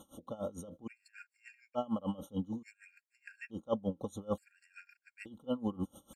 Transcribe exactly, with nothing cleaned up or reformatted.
fuka zapuri ta mara masanju ka bon ko so ikran wuru